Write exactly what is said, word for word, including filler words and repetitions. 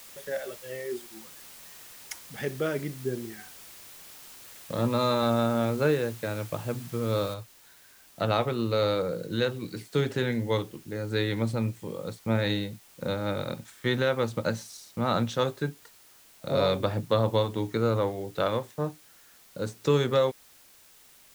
فيها الغاز وبحبها جدا يعني. انا زيك يعني بحب العاب ال- اللي هي الستوري تيلينج برضه، اللي هي زي مثلا ف- اسمها ايه، آه في لعبة اسمها اسمها انشارتد، آه اه بحبها برضه كده لو تعرفها. ستوري بقى